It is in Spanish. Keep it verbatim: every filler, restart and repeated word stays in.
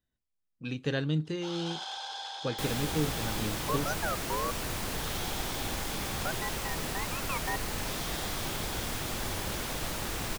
Literalmente cualquier método de entrenamiento.